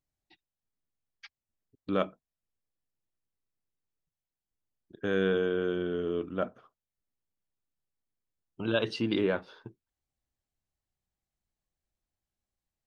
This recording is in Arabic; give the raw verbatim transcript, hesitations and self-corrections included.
لا. أه لا. لا تشيلي ايه يعني؟